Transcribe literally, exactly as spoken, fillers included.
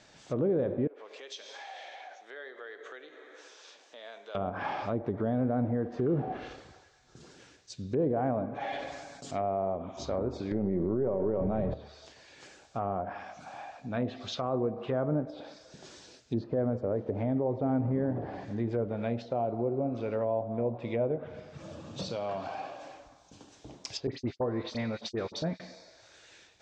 But look at that beautiful kitchen. Very, very pretty. And uh, I like the granite on here too. It's a big island. Um, so this is going to be real, real nice. Uh, nice solid wood cabinets. These cabinets, I like the handles on here. And these are the nice solid wood ones that are all milled together. So sixty forty stainless steel sink.